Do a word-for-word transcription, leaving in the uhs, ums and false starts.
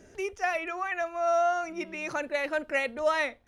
ดีใจด้วยนะมึงยินดีคอนเกรสคอนเกรสด้วย